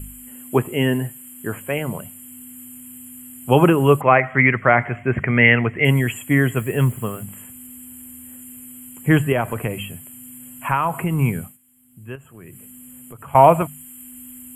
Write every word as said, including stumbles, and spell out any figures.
within your family? What would it look like for you to practice this command within your spheres of influence? Here's the application. How can you, this week, because of